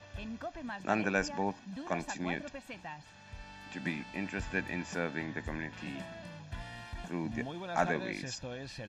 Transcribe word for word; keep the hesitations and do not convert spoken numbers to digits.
Nonetheless, both continued to be interested in serving the community through the other ways.